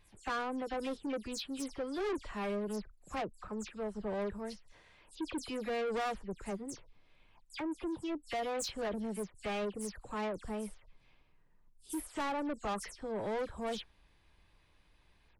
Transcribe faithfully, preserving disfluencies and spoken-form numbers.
found that by making the breeching just a little tighter than was quite comfortable for the old horse, he could do very well for the present, and thinking it better to let him have his bag in this quiet place, he sat on the box till the old horse